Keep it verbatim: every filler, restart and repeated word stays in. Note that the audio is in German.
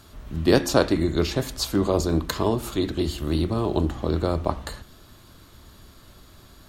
Derzeitige Geschäftsführer sind Karl Friedrich Weber und Holger Back.